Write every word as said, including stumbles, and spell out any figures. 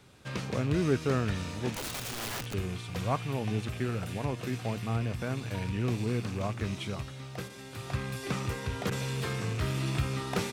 When we return, we'll to some rock and roll music here at one oh three point nine F M, and you're with Rockin' Chuck.